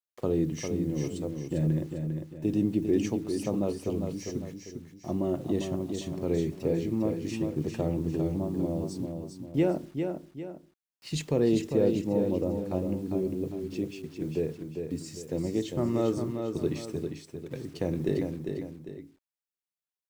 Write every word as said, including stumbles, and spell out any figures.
parayı düşünmüyorsak yani, yani dediğim gibi çok standartlarım düşük ama yaşamak için paraya ihtiyacım var. Bir şekilde karnımı doyurmam lazım. Ya ya ya hiç paraya ihtiyacım olmadan karnımı doyurabilecek şekilde bir sisteme geçmem lazım. Bu da işte işte kendi kendi